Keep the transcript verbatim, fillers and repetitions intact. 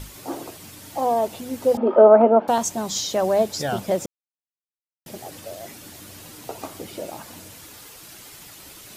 Uh, can you give the overhead real fast and I'll show it, just yeah. because it's up there. Push it off.